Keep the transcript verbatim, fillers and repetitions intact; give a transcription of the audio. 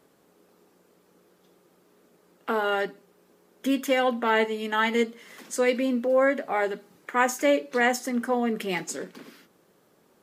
uh, detailed by the United Soybean Board are the prostate, breast, and colon cancer.